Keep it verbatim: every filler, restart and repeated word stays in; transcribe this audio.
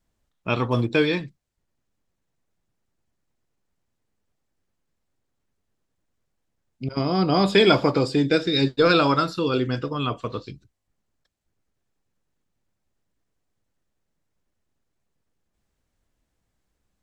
La respondiste bien. No, no, sí, la fotosíntesis, ellos elaboran su alimento con la fotosíntesis.